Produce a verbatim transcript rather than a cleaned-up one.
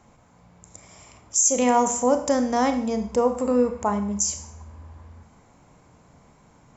сериал фото на недобрую память